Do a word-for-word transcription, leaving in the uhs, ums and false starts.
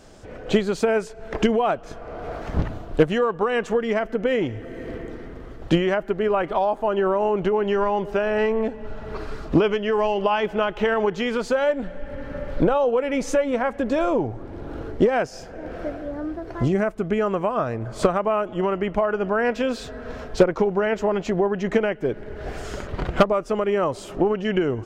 Jesus says, do what? If you're a branch, where do you have to be? Do you have to be like off on your own, doing your own thing, living your own life, not caring what Jesus said? No, what did he say you have to do? Yes. You have to be on the vine. So how about, you want to be part of the branches? Is that a cool branch? Why don't you, where would you connect it? How about somebody else? What would you do?